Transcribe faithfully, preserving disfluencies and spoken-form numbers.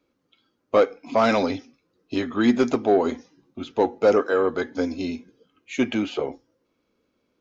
But finally he agreed that the boy, who spoke better Arabic than he, should do so.